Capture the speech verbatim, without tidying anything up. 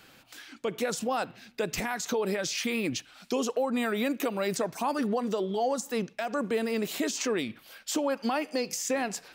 But guess what? The tax code has changed. Those ordinary income rates are probably one of the lowest they've ever been in history. So it might make sense